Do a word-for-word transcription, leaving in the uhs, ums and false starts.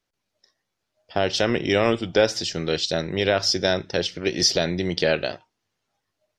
پرچم ایران رو تو دستشون داشتن، میرقصیدن، تشویق ایسلندی میکردن